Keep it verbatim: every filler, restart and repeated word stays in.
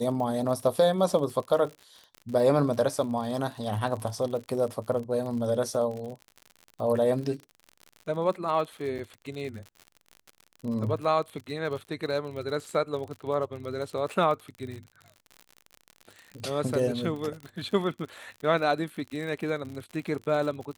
أيام معينة، بس طب في أيام مثلا بتفكرك بأيام المدرسة معينة، يعني حاجة بتحصل لك كده تفكرك بأيام المدرسة أو أو الأيام دي؟ لما بطلع اقعد في في الجنينه. لما مم. بطلع اقعد في الجنينه بفتكر ايام المدرسه، ساعه لما كنت بهرب من المدرسه واطلع اقعد في الجنينه. لما مثلا جامد. نشوف نشوف ال- واحنا قاعدين في الجنينه كده، انا بنفتكر بقى لما كنت